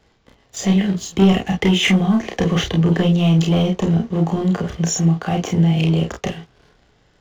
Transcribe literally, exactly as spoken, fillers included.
Салют, Сбер, а ты еще мал для того, чтобы гонять для этого в гонках на самокате на электро?